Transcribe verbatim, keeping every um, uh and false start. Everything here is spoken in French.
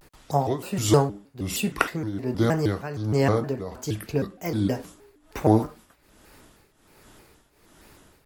en refusant de supprimer le dernier alinéa de l'article L.